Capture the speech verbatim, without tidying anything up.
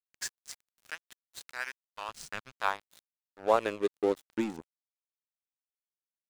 Carried across seven times, one in which was treason.